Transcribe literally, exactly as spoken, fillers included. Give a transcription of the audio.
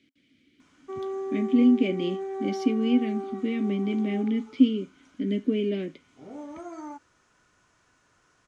Mae'n flin gen i, nes i wir anghofio mynd mewn i'r tŷ yn y gwaelod.